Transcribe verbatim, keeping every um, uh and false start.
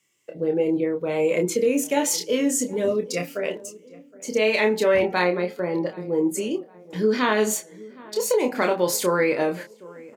women your way. And today's guest is no different. Today, I'm joined by my friend Lindsay, who has just an incredible story of